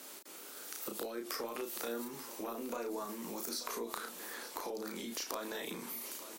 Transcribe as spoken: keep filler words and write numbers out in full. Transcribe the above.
The boy prodded them one by one with his crook, calling each by name.